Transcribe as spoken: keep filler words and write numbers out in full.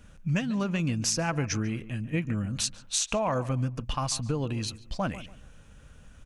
Men living in savagery and ignorance starve amid the possibilities of plenty.